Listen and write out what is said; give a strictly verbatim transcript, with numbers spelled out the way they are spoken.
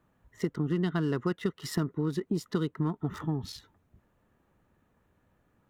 C'est en général la voiture qui s'impose historiquement en France.